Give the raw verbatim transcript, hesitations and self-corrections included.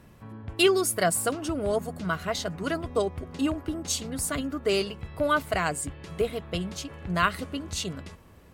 Ilustração de um ovo com uma rachadura no topo e um pintinho saindo dele com a frase, de repente, na repentina.